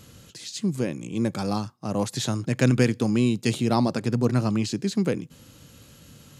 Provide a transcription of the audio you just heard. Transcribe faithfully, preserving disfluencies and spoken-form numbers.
Τι συμβαίνει, είναι καλά, αρρώστησαν, έκανε περιτομή και έχει ράματα και δεν μπορεί να γαμίσει, τι συμβαίνει?